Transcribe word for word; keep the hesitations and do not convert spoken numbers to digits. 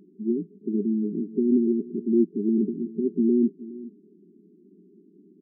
Yes, that is going on with me to learn about myself and learn